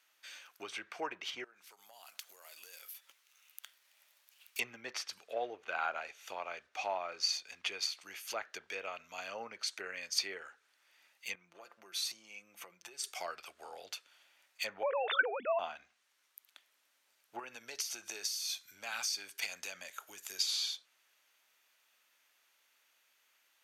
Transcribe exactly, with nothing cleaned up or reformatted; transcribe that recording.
was reported here in Vermont, where I live. In the midst of all of that, I thought I'd pause and just reflect a bit on my own experience here, in what we're seeing from this part of the world, and what's going on. We're in the midst of this massive pandemic with this